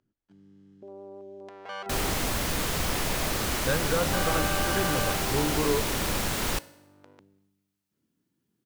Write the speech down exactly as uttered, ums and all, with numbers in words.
Ben zaten daha hiç söylemiyorum bak. Bulguru.